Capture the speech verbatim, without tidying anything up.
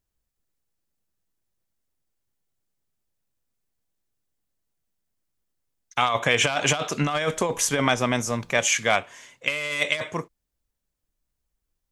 Ah, ok, já, já, t- não, eu estou a perceber mais ou menos onde queres chegar. É, é porque